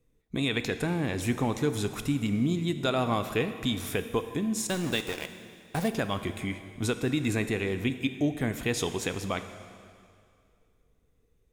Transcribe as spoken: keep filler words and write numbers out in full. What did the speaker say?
Mais avec le temps, à ce vieux compte-là vous a coûté des milliers de dollars en frais, puis vous ne faites pas une scène d'intérêt. Avec la Banque Q, vous obtenez des intérêts élevés et aucun frais sur vos services bancaires.